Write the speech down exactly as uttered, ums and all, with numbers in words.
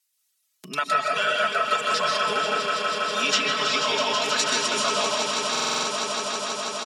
Naprawdę, naprawdę w porządku. Jeśli chodzi o kwestię